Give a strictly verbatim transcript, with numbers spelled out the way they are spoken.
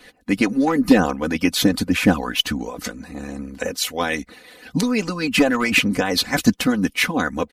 They get worn down when they get sent to the showers too often, and that's why Louie Louie generation guys have to turn the charm up